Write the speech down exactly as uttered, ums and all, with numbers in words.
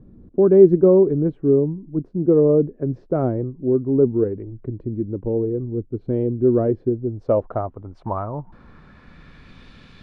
Four days ago, in this room, Wintzingerode and Stein were deliberating, continued Napoleon, with the same derisive and self-confident smile.